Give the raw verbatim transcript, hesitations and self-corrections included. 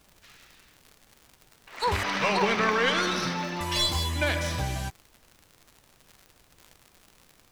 The winner is Ness.